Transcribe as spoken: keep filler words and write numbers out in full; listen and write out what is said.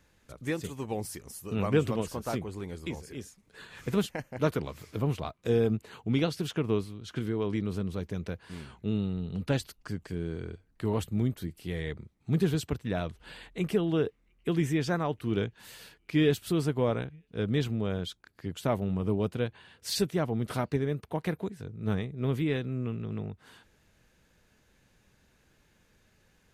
Dentro Sim. do bom senso. Hum, vamos vamos contar com as linhas do isso, bom senso. Isso. Então, mas, doutor Love, vamos lá. Um, o Miguel Esteves Cardoso escreveu ali nos anos oitenta hum. um, um texto que, que, que eu gosto muito e que é muitas vezes partilhado, em que ele, ele dizia já na altura que as pessoas agora, mesmo as que gostavam uma da outra, se chateavam muito rapidamente por qualquer coisa, não é? Não havia... Não, não, não...